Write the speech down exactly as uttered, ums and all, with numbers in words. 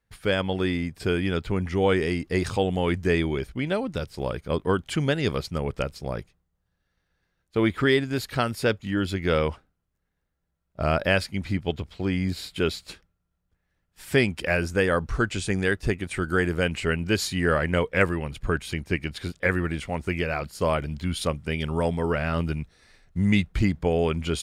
family to, you know, to enjoy a, a Chol Hamoed day with. We know what that's like, or too many of us know what that's like. So we created this concept years ago, uh, asking people to please just think as they are purchasing their tickets for Great Adventure. And this year, I know everyone's purchasing tickets because everybody just wants to get outside and do something and roam around and meet people and just